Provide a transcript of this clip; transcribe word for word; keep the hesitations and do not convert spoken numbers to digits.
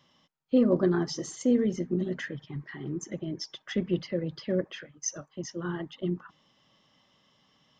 He organised a series of military campaigns against tributary territories of his large empire.